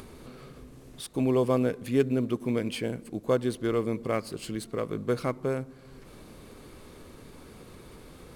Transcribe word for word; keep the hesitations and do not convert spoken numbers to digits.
skumulowane w jednym dokumencie w układzie zbiorowym pracy, czyli sprawy B H P,